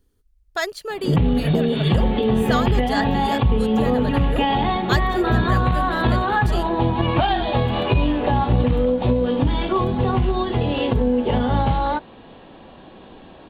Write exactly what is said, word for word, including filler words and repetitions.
పంచ్మడీ పీఠభూమిలో సాల జాతీయ ఉద్యానవనంలో అత్యంత ప్రముఖంగా కనిపించే